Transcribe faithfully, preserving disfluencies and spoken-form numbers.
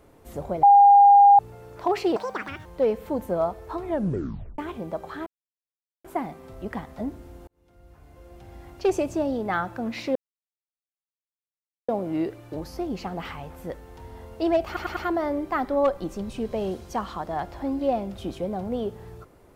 词汇来，同时也可以表达对负责烹饪家人的夸赞与感恩。这些建议呢，更适用于五岁以上的孩子，因为他他们大多已经具备较好的吞咽咀嚼能力